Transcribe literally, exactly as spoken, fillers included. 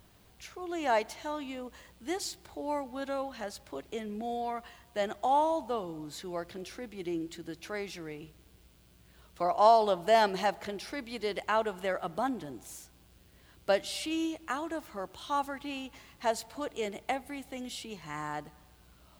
Truly I tell you, this poor widow has put in more than all those who are contributing to the treasury. For all of them have contributed out of their abundance, but she, out of her poverty, has put in everything she had,